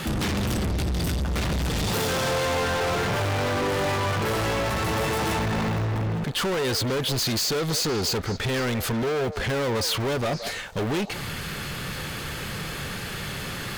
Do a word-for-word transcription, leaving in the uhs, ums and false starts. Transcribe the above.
Victoria's emergency services are preparing for more perilous weather. A week